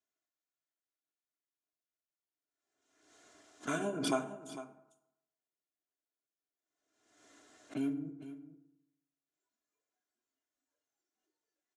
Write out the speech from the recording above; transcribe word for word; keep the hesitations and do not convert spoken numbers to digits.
อาครับครับอืม